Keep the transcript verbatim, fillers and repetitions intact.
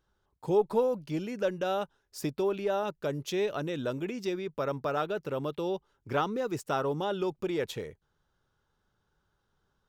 ખો ખો, ગિલ્લી દંડા, સિતોલિયા, કંચે અને લંગડી જેવી પરંપરાગત રમતો ગ્રામ્ય વિસ્તારોમાં લોકપ્રિય છે.